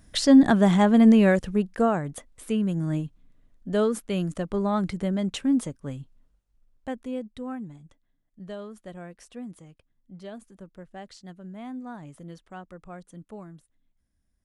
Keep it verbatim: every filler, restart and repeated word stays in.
action of the heaven and the earth regards, seemingly, those things that belong to them intrinsically, but the adornment, those that are extrinsic, just as the perfection of a man lies in his proper parts and forms,